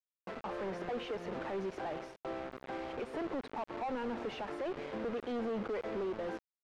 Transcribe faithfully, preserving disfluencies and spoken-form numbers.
offering a spacious and cosy space. It's simple to pop on and off the chassis with the easy grip levers.